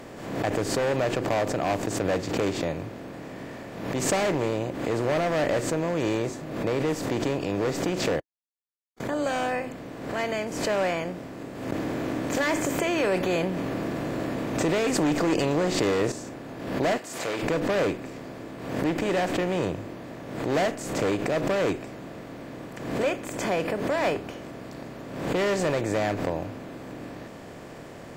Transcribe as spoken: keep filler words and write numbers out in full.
at the Seoul Metropolitan Office of Education. Beside me is one of our S M O E's native speaking English teacher. Hello, my name's Joanne. It's nice to see you again. Today's weekly English is, let's take a break. Repeat after me. Let's take a break. Let's take a break. Here's an example.